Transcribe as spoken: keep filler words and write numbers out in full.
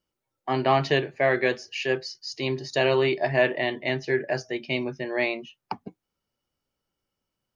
Undaunted, Farragut's ships steamed steadily ahead and answered as they came within range.